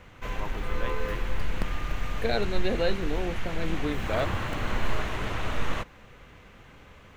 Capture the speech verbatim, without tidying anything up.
Cara, na verdade não, vou ficar mais de boa em casa.